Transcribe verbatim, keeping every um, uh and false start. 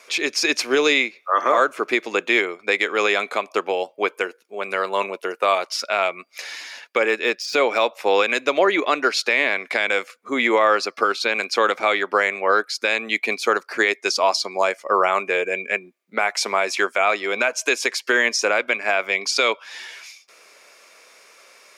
It's it's really uh-huh. hard for people to do. They get really uncomfortable with their when they're alone with their thoughts. Um, but it, it's so helpful. And it, the more you understand kind of who you are as a person and sort of how your brain works, then you can sort of create this awesome life around it and, and maximize your value. And that's this experience that I've been having. So